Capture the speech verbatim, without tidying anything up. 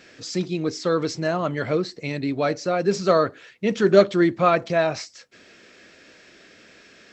Syncing with ServiceNow. I'm your host, Andy Whiteside. This is our introductory podcast